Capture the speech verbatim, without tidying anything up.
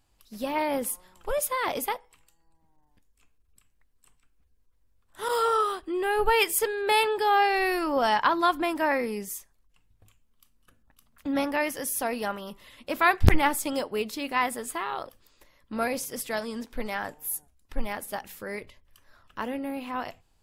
Yes. What is that? Is that... No way, it's a mango. I love mangoes. Mangoes are so yummy. If I'm pronouncing it weird to you guys, that's how most Australians pronounce pronounce that fruit. I don't know how